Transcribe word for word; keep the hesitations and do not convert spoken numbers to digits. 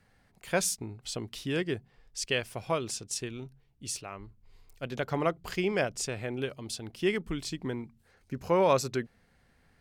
kristen som kirke skal forholde sig til islam. Og det der kommer nok primært til at handle om sådan kirkepolitik, men vi prøver også at dykke